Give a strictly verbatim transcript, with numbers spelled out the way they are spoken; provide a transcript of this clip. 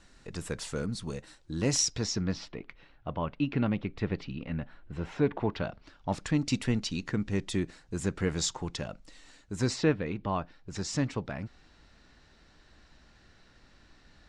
It is that firms were less pessimistic about economic activity in the third quarter of twenty twenty compared to the previous quarter. The survey by the central bank